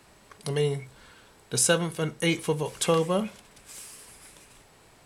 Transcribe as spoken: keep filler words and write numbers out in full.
I mean, the seventh and eighth of October.